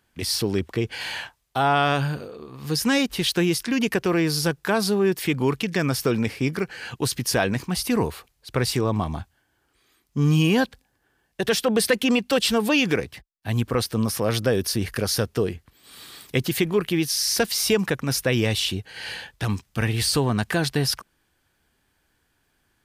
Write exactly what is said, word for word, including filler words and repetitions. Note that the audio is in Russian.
с улыбкой. А вы знаете, что есть люди, которые заказывают фигурки для настольных игр у специальных мастеров? Спросила мама. Нет. Это чтобы с такими точно выиграть. Они просто наслаждаются их красотой. Эти фигурки ведь совсем как настоящие. Там прорисована каждая...